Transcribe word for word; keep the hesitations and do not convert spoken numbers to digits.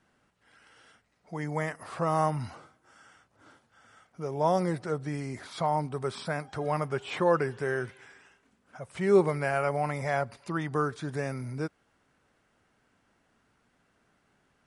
We went from the longest of the Psalms of Ascent to one of the shortest. There's a few of them that I only have three verses in. This